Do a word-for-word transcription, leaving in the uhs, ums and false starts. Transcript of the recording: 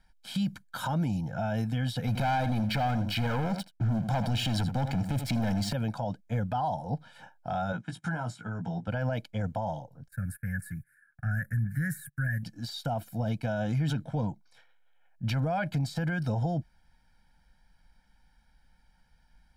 keep coming. Uh, there's a guy named John Gerald who publishes a book in fifteen ninety-seven called Herbal. Uh, it's pronounced herbal, but I like Herbal. It sounds fancy. Uh, and this spread stuff like, uh, here's a quote. Girard considered the whole